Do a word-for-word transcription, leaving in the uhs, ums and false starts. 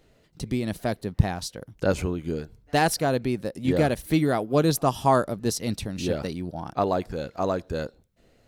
to be an effective pastor. That's really good. That's got to be the, you yeah. got to figure out what is the heart of this internship yeah. that you want. I like that. I like that.